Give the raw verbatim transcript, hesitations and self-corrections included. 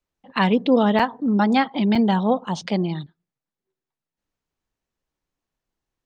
Aritu gara, baina hemen dago azkenean.